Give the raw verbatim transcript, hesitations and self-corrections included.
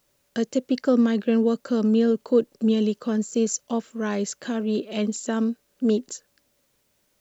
A typical migrant worker meal could merely consist of rice curry and some meat